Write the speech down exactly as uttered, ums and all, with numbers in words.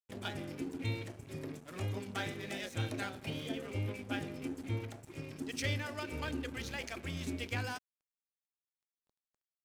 The train a run on the bridge like a breeze, the gal